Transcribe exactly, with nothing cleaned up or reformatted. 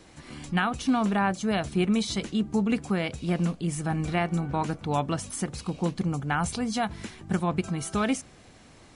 Naučno obrađuje, afirmiše i publikuje jednu izvanrednu bogatu oblast srpskog kulturnog nasleđa, prvobitno istorijsko,